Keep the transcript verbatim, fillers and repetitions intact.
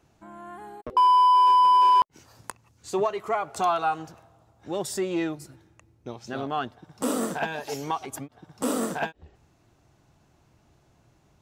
Sawadee Krab, Thailand. We'll see you. No, it's Never not. mind. uh, in my, it's. Uh,